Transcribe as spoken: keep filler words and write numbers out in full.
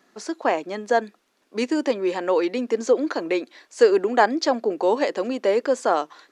sức khỏe nhân dân. Bí thư Thành ủy Hà Nội Đinh Tiến Dũng khẳng định sự đúng đắn trong củng cố hệ thống y tế cơ sở,